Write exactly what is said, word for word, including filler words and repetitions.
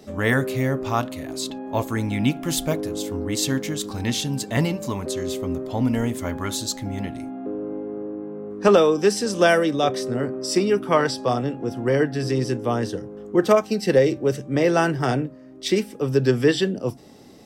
Rare Care Podcast, offering unique perspectives from researchers, clinicians, and influencers from the pulmonary fibrosis community. Hello, this is Larry Luxner, Senior Correspondent with Rare Disease Advisor. We're talking today with Mei Lan Han, Chief of the Division of